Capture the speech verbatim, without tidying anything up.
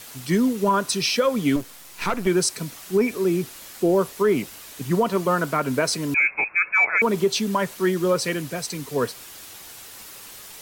do want to show you how to do this completely for free. If you want to learn about investing in, I want to get you my free real estate investing course.